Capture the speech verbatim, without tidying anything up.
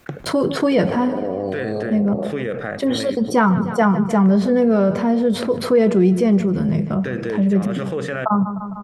粗粗野派，对对，那个粗野派就是就那一部。讲讲讲的是那个他是粗粗野主义建筑的那个，对对，他是个讲的是后现代。